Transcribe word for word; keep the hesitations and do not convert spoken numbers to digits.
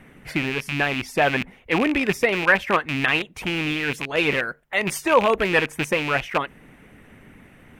excuse me, this is ninety-seven, it wouldn't be the same restaurant nineteen years later, and still hoping that it's the same restaurant